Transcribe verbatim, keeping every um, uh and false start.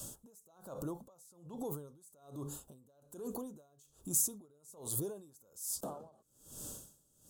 destaca a preocupação do governo do estado em dar tranquilidade e segurança aos veranistas.